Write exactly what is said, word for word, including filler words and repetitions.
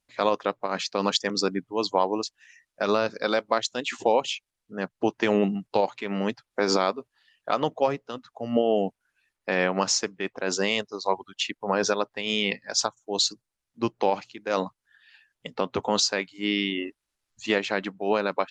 aquela outra parte. Então nós temos ali duas válvulas. Ela, ela é bastante forte, né, por ter um torque muito pesado. Ela não corre tanto como é, uma C B trezentos, algo do tipo, mas ela tem essa força do torque dela. Então tu consegue viajar de boa, ela é